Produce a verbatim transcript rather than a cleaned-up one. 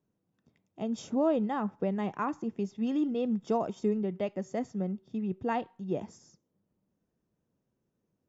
and sure enough when I asked if he's really named George during the deck assessment he replied yes